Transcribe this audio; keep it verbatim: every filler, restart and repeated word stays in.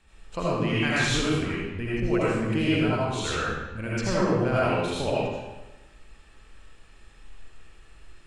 Suddenly and swiftly they poured from the gate of the officer, and a terrible battle was fought.